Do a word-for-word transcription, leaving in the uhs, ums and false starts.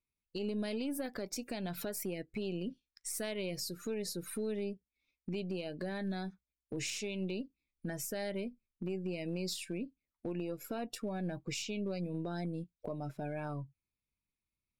Ilimaliza katika nafasi ya pili, sare ya sufuri sufuri dhidi ya Ghana, ushindi na sare dhidi ya Misri uliofuatwa na kushindwa nyumbani kwa mafarao.